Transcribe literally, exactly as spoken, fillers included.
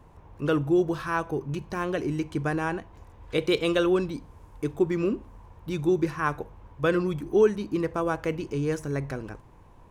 ngal goobu haako gittangal e lekki banana ete e ngal wondi e kobi mum ɗi goobi haako bananuji olɗi ina pawa kadi e yeeso leggal ngal